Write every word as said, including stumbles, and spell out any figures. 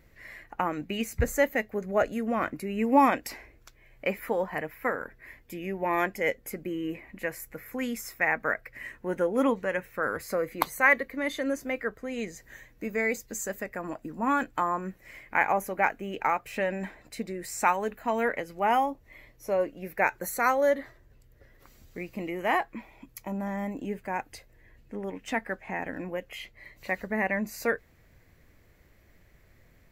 Um, be specific with what you want. Do you want a full head of fur? Do you want it to be just the fleece fabric with a little bit of fur? So if you decide to commission this maker, please be very specific on what you want. Um, I also got the option to do solid color as well. So you've got the solid where you can do that. And then you've got the little checker pattern, which checker patterns cert